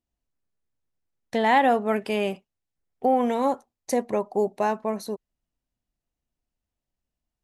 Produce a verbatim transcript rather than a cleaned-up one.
Claro, porque uno se preocupa por su